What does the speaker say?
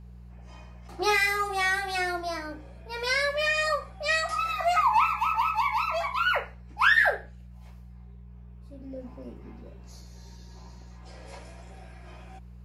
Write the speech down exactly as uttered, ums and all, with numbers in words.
Meow, meow, meow, meow. Meow, meow, meow. Meow, meow, meow, meow, meow, meow, meow, meow. Silly baby.